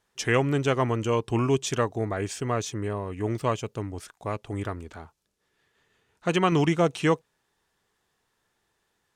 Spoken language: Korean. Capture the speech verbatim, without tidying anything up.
죄 없는 자가 먼저 돌로 치라고 말씀하시며 용서하셨던 모습과 동일합니다. 하지만 우리가 기억